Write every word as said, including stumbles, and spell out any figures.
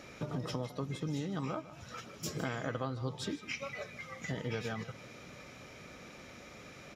সমস্ত কিছু নিয়েই আমরা অ্যাডভান্স হচ্ছি এইভাবে আমরা